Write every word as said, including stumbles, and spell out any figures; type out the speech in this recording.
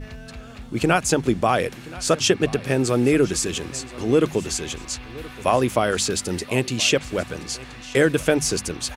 We cannot simply buy it. Such shipment depends on NATO decisions, political decisions, volley fire systems, anti-ship weapons, air defense systems,